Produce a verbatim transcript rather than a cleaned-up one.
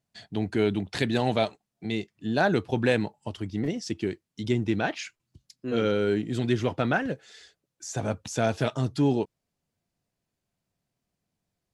Donc, euh, donc très bien, on va. Mais là, le problème, entre guillemets, c'est qu'ils gagnent des matchs, mmh. euh, ils ont des joueurs pas mal, ça va, ça va faire un tour